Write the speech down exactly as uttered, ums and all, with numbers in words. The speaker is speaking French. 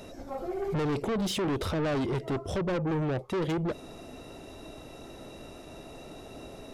Mais les conditions de travail étaient probablement terribles